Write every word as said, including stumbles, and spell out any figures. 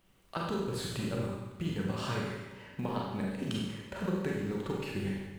ꯑꯇꯣꯞꯄ ꯁꯨꯇꯤ ꯑꯃ ꯄꯤꯅꯕ ꯍꯥꯏꯔꯦ꯫ ꯃꯍꯥꯛꯅ ꯑꯩꯒꯤ ꯊꯕꯛꯇꯒꯤ ꯂꯧꯊꯣꯛꯈꯤꯕ ꯌꯥꯏ꯫